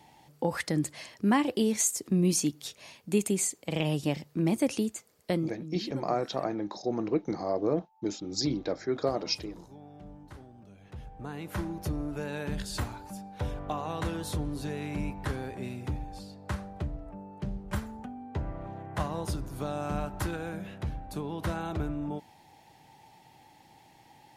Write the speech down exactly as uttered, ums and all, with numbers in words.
Ochtend. Maar eerst muziek. Dit is Reiger met het lied Een Wenn ich im Alter einen krummen Rücken habe, müssen Sie dafür gerade stehen. Mijn voeten wegzakt, alles onzeker is. Als het water tot aan mijn mond.